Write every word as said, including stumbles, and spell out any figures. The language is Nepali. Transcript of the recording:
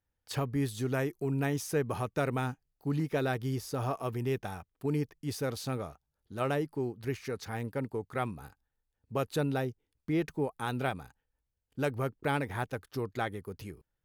छब्बिस जुलाई उन्नाइस सय बहत्तरमा कुलीका लागि सहअभिनेता पुनीत इस्सरसँग लडाइँको दृश्य छायाङ्कनको क्रममा बच्चनलाई पेटको आन्द्रामा लगभग प्राणघातक चोट लागेको थियो।